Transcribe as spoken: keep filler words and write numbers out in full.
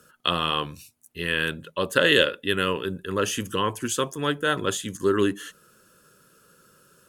Um, and I'll tell you, you know, in, unless you've gone through something like that, unless you've literally